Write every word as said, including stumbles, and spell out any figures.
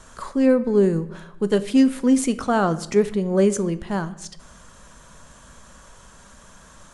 clear blue, with a few fleecy clouds drifting lazily past.